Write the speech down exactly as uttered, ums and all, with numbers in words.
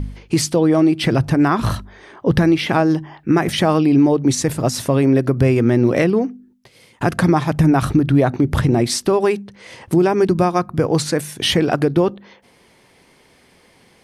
היסטוריונית של התנ"ך, אותה נשאל מה אפשר ללמוד מספר הספרים לגבי ימינו אלו, עד כמה התנ"ך מדויק מבחינה היסטורית, ואולי מדובר רק באוסף של אגדות